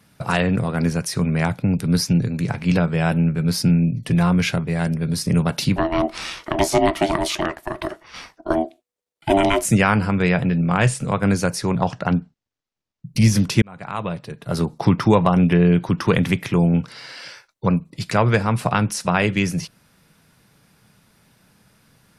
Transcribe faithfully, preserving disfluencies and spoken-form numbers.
allen Organisationen merken, wir müssen irgendwie agiler werden, wir müssen dynamischer werden, wir müssen innovativer werden. Das sind natürlich alles Schlagwörter. Und in den letzten Jahren haben wir ja in den meisten Organisationen auch an diesem Thema gearbeitet. Also Kulturwandel, Kulturentwicklung. Und ich glaube, wir haben vor allem zwei wesentliche